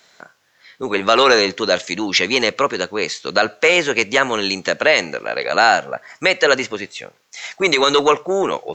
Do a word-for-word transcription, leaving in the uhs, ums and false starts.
Dunque il valore del tuo dar fiducia viene proprio da questo, dal peso che diamo nell'intraprenderla, regalarla, metterla a disposizione. Quindi quando qualcuno, o